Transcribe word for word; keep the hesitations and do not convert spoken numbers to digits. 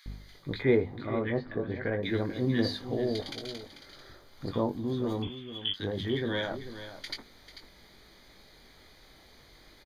Okay, now next step is trying to get them in this hole without losing them. So I do the wrap.